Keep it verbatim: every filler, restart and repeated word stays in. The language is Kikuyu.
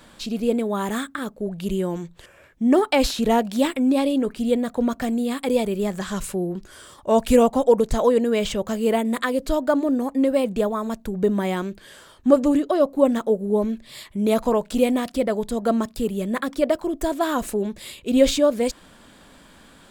Ciririe nĩ wara akungirio. No eciragia nĩ arĩinũkirie na kũmakania rĩarĩ rĩa thahabu. O kiroko ũndũ ta ũyũ nĩ wecokagĩra na agĩtonga mũno nĩ wendia wa matumbĩ maya. Mũthuri ũyũ kuona ũguo nĩ akorokire na akĩenda gũtonga makĩria na akĩenda kũruta thahabu irio ciothe